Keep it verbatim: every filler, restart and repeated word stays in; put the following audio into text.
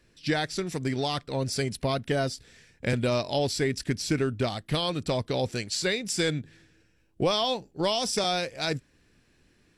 Jackson from the Locked On Saints podcast and uh, all saints considered dot com to talk all things Saints. And, well, Ross, I, I